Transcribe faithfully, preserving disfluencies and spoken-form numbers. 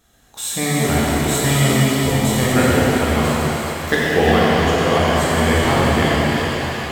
せんえんぐらい、せんえんとせんえんぐらいで買ってますね。結構前にこちらはですね、値段点